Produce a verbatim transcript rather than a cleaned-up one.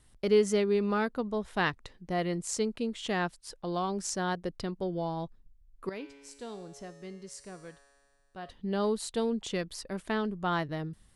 It is a remarkable fact that in sinking shafts alongside the temple wall, great stones have been discovered, but no stone chips are found by them.